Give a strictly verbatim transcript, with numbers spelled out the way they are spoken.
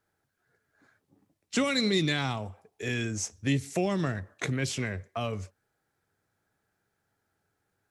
Joining me now is the former commissioner of